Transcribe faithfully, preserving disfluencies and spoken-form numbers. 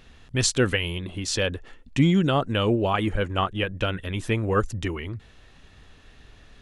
"Mister Vane," he said, "do you not know why you have not yet done anything worth doing?"